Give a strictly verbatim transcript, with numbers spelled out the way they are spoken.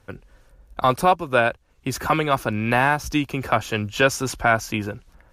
On top of that, he's coming off a nasty concussion just this past season.